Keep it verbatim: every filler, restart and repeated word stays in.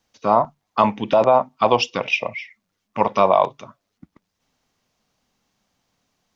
Està amputada a dos terços, portada alta.